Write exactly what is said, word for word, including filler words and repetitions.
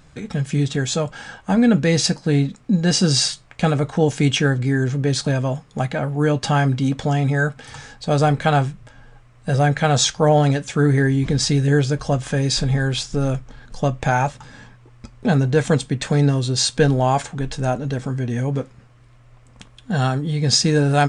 confused here. So I'm going to basically, this is kind of a cool feature of Gears. We basically have a like a real-time D-plane here. So as I'm kind of as I'm kind of scrolling it through here, you can see there's the club face and here's the club path. And the difference between those is spin loft. We'll get to that in a different video, but um, you can see that as I'm